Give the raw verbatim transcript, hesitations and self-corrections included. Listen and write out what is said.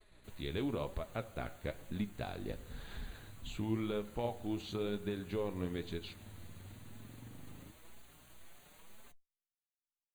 E l'Europa attacca l'Italia. Sul focus del giorno invece